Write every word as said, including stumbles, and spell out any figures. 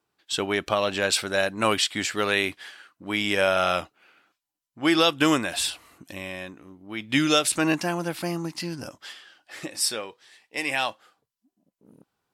So we apologize for that. No excuse, really. We uh, we love doing this, and we do love spending time with our family too, though. So anyhow,